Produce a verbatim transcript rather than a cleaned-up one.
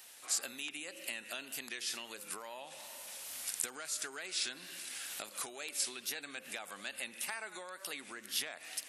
immediate and unconditional withdrawal, the restoration of Kuwait's legitimate government, and categorically reject